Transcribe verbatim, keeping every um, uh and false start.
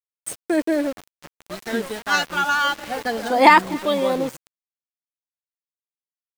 Só é acompanhando.